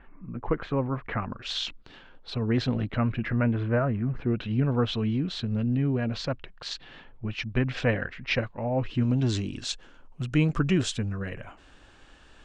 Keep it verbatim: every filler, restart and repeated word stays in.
the quicksilver of commerce, so recently come to tremendous value through its universal use in the new antiseptics, which bid fair to check all human disease, was being produced in Nareda.